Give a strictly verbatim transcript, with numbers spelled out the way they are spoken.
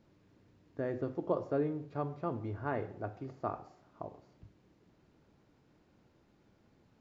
there is a food court selling Cham Cham behind Latissa's house